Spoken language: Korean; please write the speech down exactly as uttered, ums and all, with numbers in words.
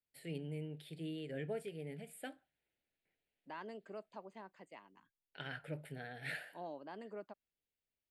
수 있는 길이 넓어지기는 했어? 나는 그렇다고 생각하지 않아. 아, 그렇구나. 어, 나는 그렇다고.